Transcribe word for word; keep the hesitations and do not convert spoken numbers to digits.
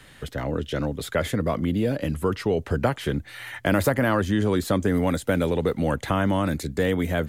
First hour is general discussion about media and virtual production. And our second hour is usually something we want to spend a little bit more time on. And today we have